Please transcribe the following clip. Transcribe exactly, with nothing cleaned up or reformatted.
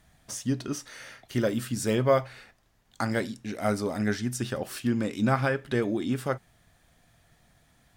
passiert ist. Khelaifi selber engag- also engagiert sich ja auch viel mehr innerhalb der UEFA.